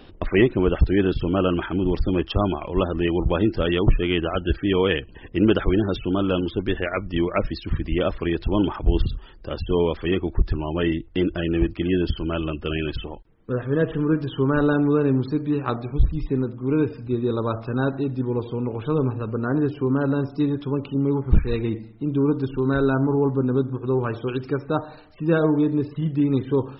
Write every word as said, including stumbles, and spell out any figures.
afhayeenka madaxtooyada Soomaaliland Maxamuud Warsame Jaamac oo la hadlayay warbaahinta ayaa u sheegay idaacadda V O A in madaxweynaha Soomaaliland Muuse Biixi Cabdi uu cafis u fidiyay afar iyo toban maxbuus taasoo afhayeenku ku tilmaamay in ay nabadgelyada Soomaaliland danaynayso. madaxweynaha jamhuuriyadda Soomaaliland mudane Muuse Biixi Cabdi xuskiisa nadguurada sideed iyo labaatanaad ee dib u soo noqoshada madaxbannaanida Soomaaliland sideed iyo tobankii May wuxuu sheegay in dawladda Soomaaliland mar walba nabad buuxda u hayso cid kasta sida awgeedna sii deynayso